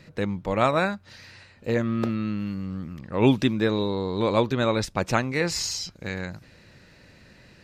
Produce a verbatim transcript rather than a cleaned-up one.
temporada. Eh, l'últim del, l'última de les patxangues... Eh,